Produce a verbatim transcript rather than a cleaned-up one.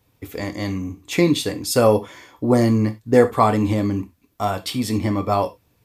and, and change things. So when they're prodding him and uh, teasing him about